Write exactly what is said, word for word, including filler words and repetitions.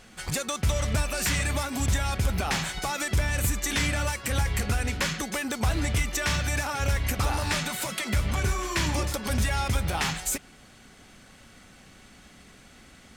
ਜਦੋਂ ਤੁਰਦਾ ਤਾਂ ਸ਼ੇਰ ਵਾਂਗੂ ਜਾਪਦਾ ਪਾਵੇ ਪੈਰ ਸ ਚਲੀੜਾ ਲੱਖ ਲੱਖ ਦਾ ਨੀ ਪੱਟੂ ਪਿੰਡ ਬੰਨ ਕੇ ਚਾਦਰਾ ਰੱਖਦਾ I'm a motherfucking ਗੱਭਰੂ ਪੁੱਤ ਪੰਜਾਬ ਦਾ